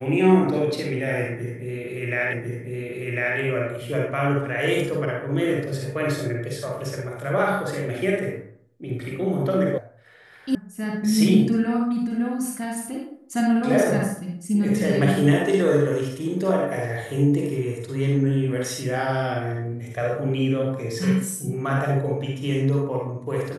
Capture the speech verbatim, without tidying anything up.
Unión, todo, che, mirá, este, el, el, el Ale lo eligió al Pablo para esto, para comer, entonces, bueno, se me empezó a ofrecer más trabajo, o sea, imagínate, me implicó un montón de cosas. O sea, ni tú Sí, lo, ni tú lo buscaste, o sea, no lo claro. buscaste, sino O te sea, llegó. imagínate lo, lo distinto a, a la gente que estudia en una universidad en Estados Unidos, que Ay, se sí. matan compitiendo por un puesto